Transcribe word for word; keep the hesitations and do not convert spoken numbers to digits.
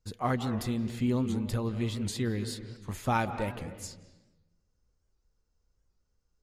Argentine films and television series for five decades.